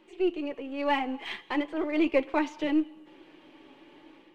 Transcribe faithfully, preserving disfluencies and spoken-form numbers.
speaking at the U N, and it's a really good question.